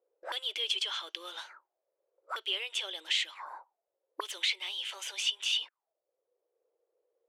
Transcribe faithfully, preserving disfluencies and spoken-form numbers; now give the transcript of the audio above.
和你对局就好多了，和别人较量的时候，我总是难以放松心情。